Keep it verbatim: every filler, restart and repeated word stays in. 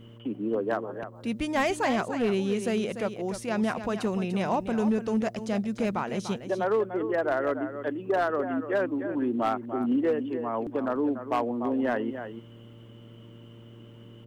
ဖြည့်ပြီးတော့ရပါတယ်ဒီပညာရေးဆိုင်ရာဥပဒေရေးဆွဲရေးအတွက်ကိုဆရာများအဖွဲ့ချုပ်အနေနဲ့ရောဘယ်လိုမျိုးသုံးသပ်အကြံပြုခဲ့ပါလဲရှင်ကျွန်တော်တို့တင်ပြတာတော့ဒီအဓိကတော့ဒီကျန်းမာရေးဥပဒေမှာရေးတဲ့အချိန်မှာကျွန်တော်တို့ပါဝင်ခွင့်ရရေး